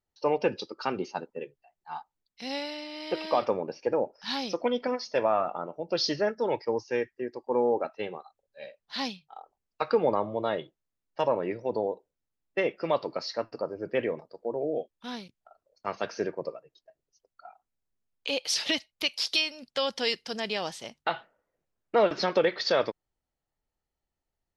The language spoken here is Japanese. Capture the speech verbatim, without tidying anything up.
人の手でちょっと管理されてるみたいな、結構あるとへえ。思うんですけど、はい。そこに関しては、あの、本当に自然との共生っていうところがテーマなので、はい。あの、柵もなんもない、ただの遊歩道で、熊とか鹿とか全然出るようなところをはい。散策することができたりですとか。え、それって危険とと隣り合わせ？あ、なのでちゃんとレクチャーと